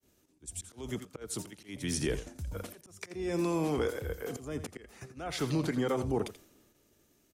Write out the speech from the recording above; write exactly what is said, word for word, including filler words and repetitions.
То есть психологию пытаются приклеить везде. Это скорее, ну, это, знаете, наши внутренние разборки.